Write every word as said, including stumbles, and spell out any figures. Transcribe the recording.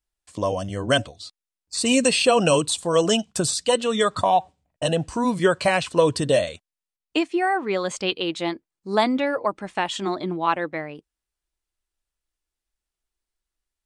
flow on your rentals. See the show notes for a link to schedule your call and improve your cash flow today. If you're a real estate agent, lender, or professional in Waterbury,